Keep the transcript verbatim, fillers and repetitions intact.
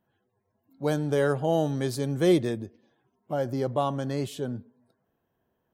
when their home is invaded by the abomination